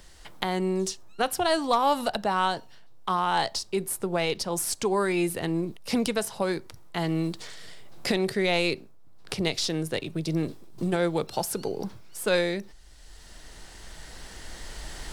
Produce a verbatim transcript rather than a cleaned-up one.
And that's what I love about art. It's the way it tells stories and can give us hope and can create connections that we didn't know were possible. So